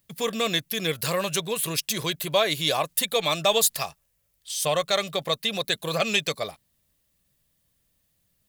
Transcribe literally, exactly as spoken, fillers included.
ପୂର୍ଣ୍ଣ ନୀତି ନିର୍ଦ୍ଧାରଣ ଯୋଗୁଁ ସୃଷ୍ଟି ହୋଇଥିବା ଏହି ଆର୍ଥିକ ମାନ୍ଦାବସ୍ଥା ସରକାରଙ୍କ ପ୍ରତି ମୋତେ କ୍ରୋଧାନ୍ୱିତ କଲା।